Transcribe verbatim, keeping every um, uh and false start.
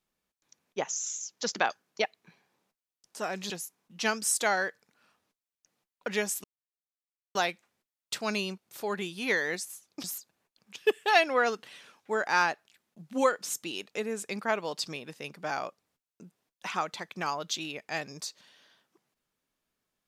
Yes, just about. Yep. So I just jump start just like twenty, forty years and we're we're at warp speed. It is incredible to me to think about how technology and